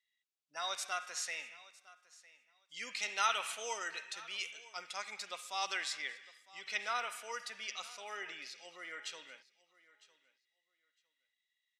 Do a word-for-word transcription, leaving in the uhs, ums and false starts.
Now it's not the same. You cannot afford to be, I'm talking to the fathers here, you cannot afford to be authorities over your children.